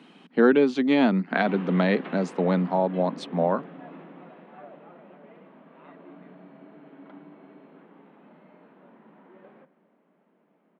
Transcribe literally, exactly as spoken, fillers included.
"Here it is again," added the mate as the wind hauled once more.